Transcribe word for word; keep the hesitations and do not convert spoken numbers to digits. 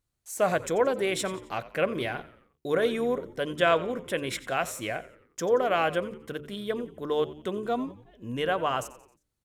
सः चोळदेशम् आक्रम्य उरैयूर् तञ्जावूर् च निष्कास्य चोळराजं तृतीयं कुलोत्तुङ्गं निरवास्।